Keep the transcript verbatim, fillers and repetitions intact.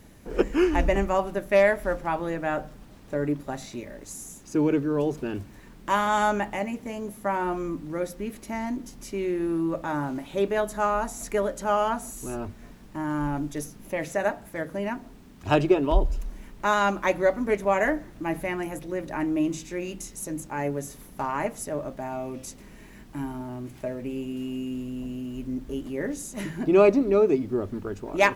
I've been involved with the fair for probably about thirty plus years. So what have your roles been? Um, anything from roast beef tent to um, hay bale toss, skillet toss. Wow. Um, just fair setup, fair cleanup. How'd you get involved? Um, I grew up in Bridgewater. My family has lived on Main Street since I was five, so about um, thirty-eight years. You know, I didn't know that you grew up in Bridgewater. Yeah,